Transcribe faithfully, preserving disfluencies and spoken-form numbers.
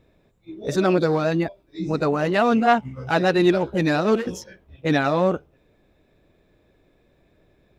Es una motoguadaña, motoguadaña Honda, anda teniendo generadores, generador